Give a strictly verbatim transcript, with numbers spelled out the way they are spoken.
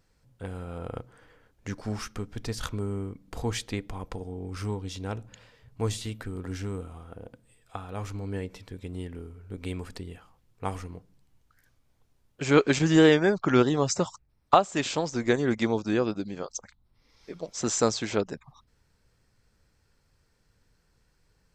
Euh, du coup, je peux peut-être me projeter par rapport au jeu original. Moi, je dis que le jeu a, a largement mérité de gagner le, le Game of the Year. Largement. Je, je dirais même que le remaster a ses chances de gagner le Game of the Year de deux mille vingt-cinq. Mais bon, ça c'est un sujet à débat.